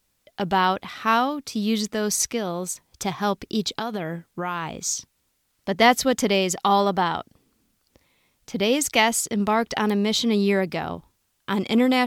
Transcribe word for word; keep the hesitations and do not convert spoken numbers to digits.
about how to use those skills to help each other rise. But that's what today's all about. Today's guest embarked on a mission a year ago, on interna-